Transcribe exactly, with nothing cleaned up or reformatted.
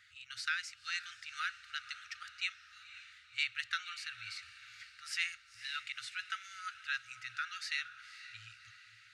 y no sabe si puede continuar durante mucho más tiempo eh, prestando el servicio. Entonces, lo que nosotros estamos intentando hacer, y